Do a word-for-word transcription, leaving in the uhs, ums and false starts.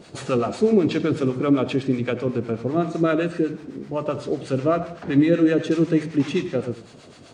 la sum, începem să lucrăm la acești indicatori de performanță, mai ales că, poate ați observat, premierul i-a cerut explicit ca să